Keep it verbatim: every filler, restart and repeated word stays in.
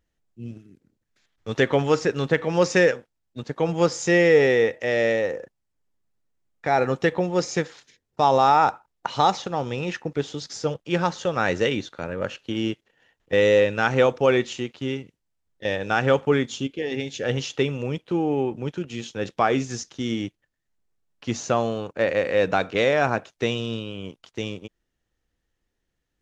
Não tem como você, não tem como você, não tem como você, é, cara, não tem como você falar racionalmente com pessoas que são irracionais. É isso, cara. Eu acho que é, na Realpolitik, é, na Realpolitik a gente, a gente tem muito, muito disso, né? De países que, que são é, é, é, da guerra, que tem, que tem